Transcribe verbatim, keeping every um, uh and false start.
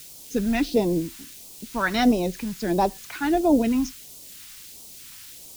submission for an Emmy is concerned, that's kind of a winning